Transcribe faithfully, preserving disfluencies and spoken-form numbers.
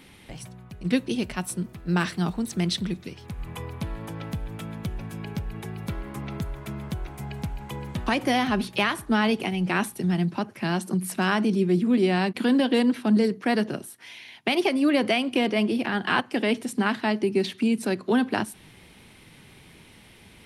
Recht. Denn glückliche Katzen machen auch uns Menschen glücklich. Heute habe ich erstmalig einen Gast in meinem Podcast und zwar die liebe Julia, Gründerin von Little Predators. Wenn ich an Julia denke, denke ich an artgerechtes, nachhaltiges Spielzeug ohne Plastik.